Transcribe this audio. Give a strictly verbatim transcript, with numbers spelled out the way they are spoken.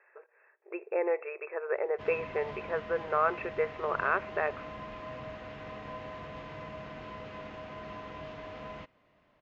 the energy, because of the innovation, because of the non-traditional aspects